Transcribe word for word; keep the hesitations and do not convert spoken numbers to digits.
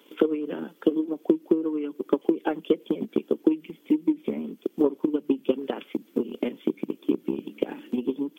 saboda ka zo ma koy koyro ka koy enquête yente ka koy distribution bor ko ga bi gandar ci insécurité bi ga ni